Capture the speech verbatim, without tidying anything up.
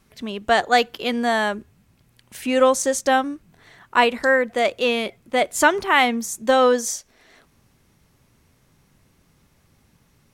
me, but like in the feudal system, I'd heard that it that sometimes those